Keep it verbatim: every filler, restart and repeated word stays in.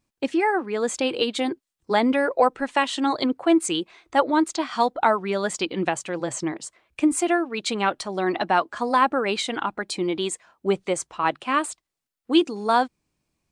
If you're a real estate agent, lender, or professional in Quincy that wants to help our real estate investor listeners, consider reaching out to learn about collaboration opportunities with this podcast. We'd love